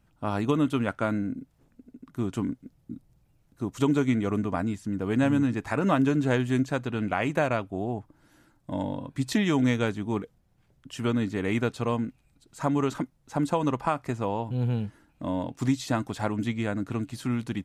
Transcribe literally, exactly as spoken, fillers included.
아 이거는 좀 약간 그 좀 그 부정적인 여론도 많이 있습니다. 왜냐하면 음. 이제 다른 완전 자율주행차들은 라이다라고 어 빛을 이용해 가지고 주변을 이제 레이더처럼 사물을 삼 차원으로 파악해서 음흠. 어 부딪히지 않고 잘 움직이게 하는 그런 기술들이